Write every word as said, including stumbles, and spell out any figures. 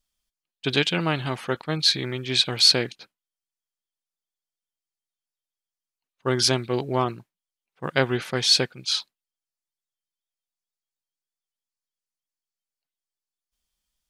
to determine how frequently images are saved. For example, one for every five seconds.